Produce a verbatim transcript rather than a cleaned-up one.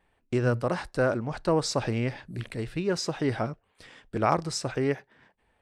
إذا طرحت المحتوى الصحيح بالكيفية الصحيحة بالعرض الصحيح